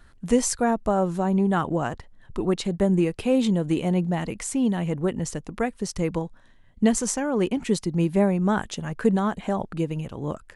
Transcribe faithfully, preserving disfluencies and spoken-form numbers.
This scrap of I knew not what, but which had been the occasion of the enigmatic scene I had witnessed at the breakfast table, necessarily interested me very much, and I could not help giving it a look.